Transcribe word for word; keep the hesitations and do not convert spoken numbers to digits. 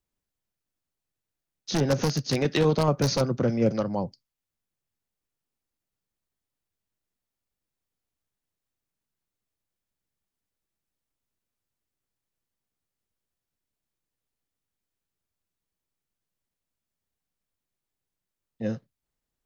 Sim, não fosse assim. Eu estava a pensar no Premiere normal. Yeah.